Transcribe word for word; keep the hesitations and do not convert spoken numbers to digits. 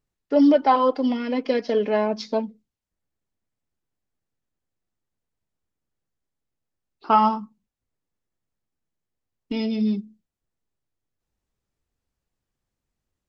तुम बताओ, तुम्हारा क्या चल रहा है आजकल? हाँ। हम्म हम्म, हम्म।